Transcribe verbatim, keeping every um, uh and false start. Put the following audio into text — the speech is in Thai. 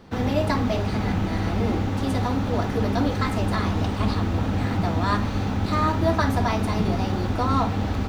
มันไม่ได้จำเป็นขนาดนั้นที่จะต้องตรวจคือมันก็มีค่าใช้จ่ายแหละถ้าทำหมดนะแต่ว่าถ้าเพื่อความสบายใจหรืออะไรนี้ก็